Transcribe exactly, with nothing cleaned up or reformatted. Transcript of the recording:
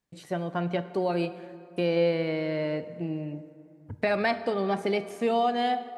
ci siano tanti attori che mh, permettono una selezione